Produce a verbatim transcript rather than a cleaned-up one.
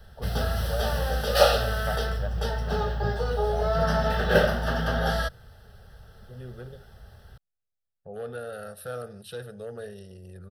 بيني وبينك، هو انا فعلا شايف ان هو ما ي...